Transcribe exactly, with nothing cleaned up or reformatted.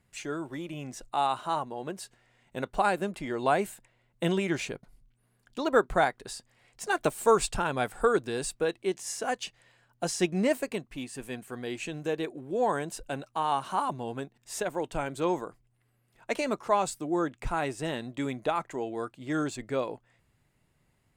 Scripture readings aha moments and apply them to your life and leadership. Deliberate practice. It's not the first time I've heard this, but it's such a significant piece of information that it warrants an aha moment several times over. I came across the word Kaizen doing doctoral work years ago.